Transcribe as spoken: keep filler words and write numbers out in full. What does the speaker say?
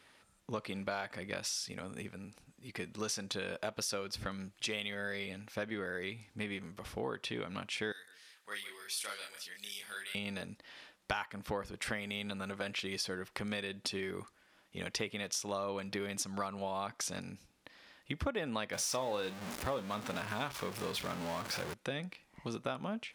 looking back, I guess, you know, even you could listen to episodes from January and February, maybe even before too, I'm not sure, where you were struggling with your knee hurting and back and forth with training, and then eventually you sort of committed to, you know, taking it slow and doing some run walks, and you put in like a solid probably month and a half of those run walks, I would think. Was it that much?